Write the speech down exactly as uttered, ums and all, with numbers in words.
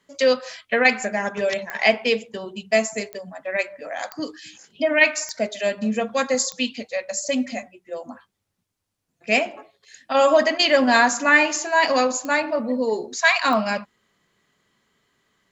to direct zaga biore ha active to the passive to ma direct biora khu direct ka jara the reporter speak ka jara sing khan bi bioma okay uh ho tani dong nga slide slide well slide ma bu ho sign aw nga